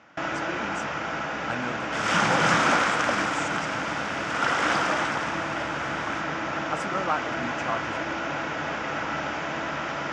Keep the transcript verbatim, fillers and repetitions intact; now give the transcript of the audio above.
means. I know that as a rollout of new charges